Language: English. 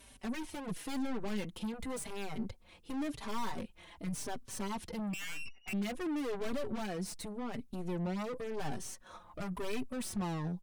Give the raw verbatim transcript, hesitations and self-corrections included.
Everything the fiddler wanted came to his hand. He lived high, and slept soft and warm, and never knew what it was to want either more or less, or great or small,